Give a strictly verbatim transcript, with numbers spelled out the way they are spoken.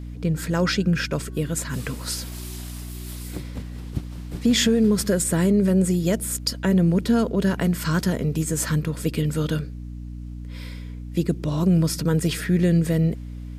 den flauschigen Stoff ihres Handtuchs. Wie schön musste es sein, wenn sie jetzt eine Mutter oder ein Vater in dieses Handtuch wickeln würde. Wie geborgen musste man sich fühlen, wenn